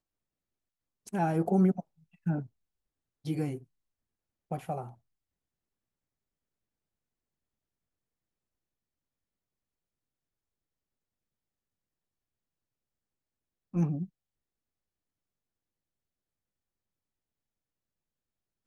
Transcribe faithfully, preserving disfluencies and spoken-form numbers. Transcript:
Ah, eu comi uma. Ah, diga aí, pode falar. Uhum.